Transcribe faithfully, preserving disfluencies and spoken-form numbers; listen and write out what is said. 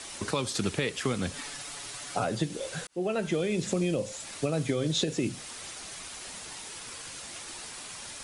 were close to the pitch, weren't they? Uh, it's a, but when I joined, funny enough, when I joined City,